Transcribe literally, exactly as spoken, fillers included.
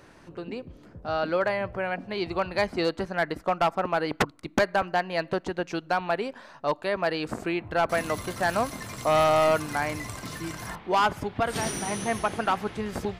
ఉంటుంది. లోడ్ అయిపోయిన వెంటనే ఇదిగోండి గైస్, ఇది వచ్చేసి నా డిస్కౌంట్ ఆఫర్. మరి ఇప్పుడు తిప్పేద్దాం దాన్ని, ఎంత వచ్చేదో చూద్దాం మరి. ఓకే, మరి ఫ్రీ డ్రాప్ అని నొక్కేసాను. నైన్ వా super guys, ninety nine percent of వచ్చింది. సూపర్